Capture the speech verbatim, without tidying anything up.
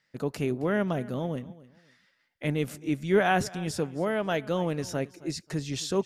Like, okay, where am I going? And if if you're asking yourself, where am I going? It's like, it's because you're so